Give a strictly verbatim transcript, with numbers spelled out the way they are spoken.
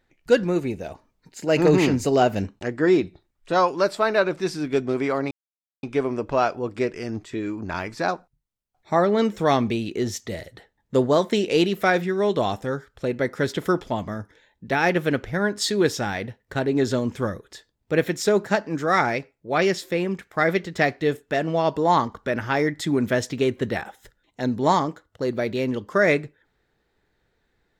Good movie, though. It's like mm-hmm. Ocean's Eleven. Agreed. So let's find out if this is a good movie. Arnie, give him the plot. We'll get into Knives Out. Harlan Thrombey is dead. The wealthy eighty-five-year-old author, played by Christopher Plummer, died of an apparent suicide, cutting his own throat. But if it's so cut and dry, why has famed private detective Benoit Blanc been hired to investigate the death? And Blanc, played by Daniel Craig,